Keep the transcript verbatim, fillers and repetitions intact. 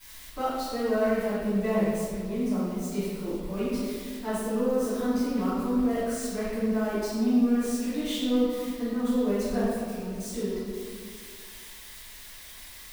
But there were, in fact, various opinions on this difficult point, as the laws of hunting are complex, recondite, numerous, traditional, and not always perfectly understood.